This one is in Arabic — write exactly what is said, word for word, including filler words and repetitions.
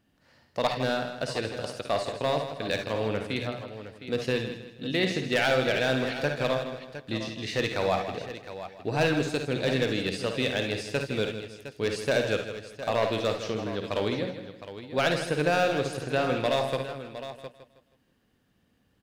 طرحنا أسئلة أصدقاء سقراط اللي أكرمونا فيها، مثل ليش الدعاية والإعلان محتكرة لشركة واحدة؟ وهل المستثمر الأجنبي يستطيع أن يستثمر ويستأجر أراضي وزارة الشؤون المالية القروية؟ وعن استغلال واستخدام المرافق